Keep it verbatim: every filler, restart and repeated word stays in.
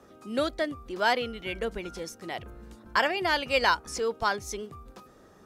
నూతన్ తివారీని రెండో పెళ్లి చేసుకున్నారు. అరవై నాలుగేళ్ల శివపాల్ సింగ్